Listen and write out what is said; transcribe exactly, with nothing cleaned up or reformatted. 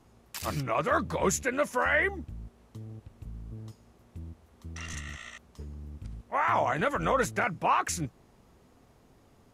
Another ghost in the frame? Wow, I never noticed that box and...